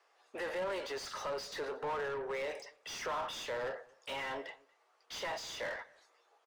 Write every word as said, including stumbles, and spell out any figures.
The village is close to the border with Shropshire and Cheshire.